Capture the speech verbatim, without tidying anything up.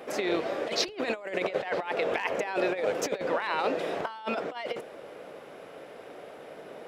to achieve in order to get that rocket back down to the, to the ground. Um, but it's